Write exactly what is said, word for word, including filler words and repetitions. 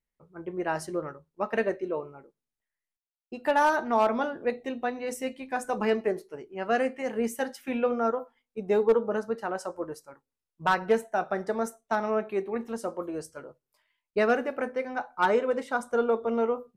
అంటే మీ రాశిలో ఉన్నాడు, వక్రగతిలో ఉన్నాడు. ఇక్కడ నార్మల్ వ్యక్తులు పనిచేసేకి కాస్త భయం పెంచుతుంది. ఎవరైతే రీసెర్చ్ ఫీల్డ్ లో ఉన్నారో ఈ దేవగురు బృహస్పతి చాలా సపోర్ట్ ఇస్తాడు. భాగ్యస్థ పంచమ స్థానంలో కేతు కూడా చాలా సపోర్ట్ చేస్తాడు. ఎవరైతే ప్రత్యేకంగా ఆయుర్వేద శాస్త్రాల్లో ఉన్నారో